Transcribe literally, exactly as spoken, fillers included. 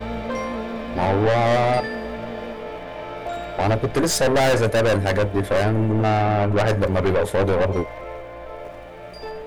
ما هو انا كنت لسه والله عايز اتابع الحاجات دي، فاهم؟ الواحد لما بيبقى فاضي برضه